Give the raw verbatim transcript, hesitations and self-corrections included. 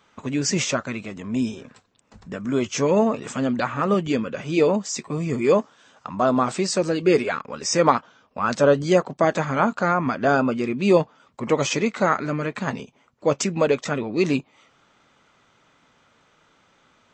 kujihusisha katika jamii. W H O ilifanya mdahalo juu ya mada hiyo siku hiyo hiyo, ambayo maafisa wa Liberia walisema wanatarajia kupata haraka madawa ya majaribio kutoka shirika la Marekani kuwatibu madaktari wawili